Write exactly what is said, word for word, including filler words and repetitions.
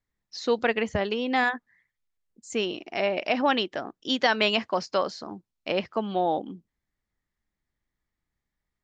súper cristalina. Sí, eh, es bonito y también es costoso. Es como,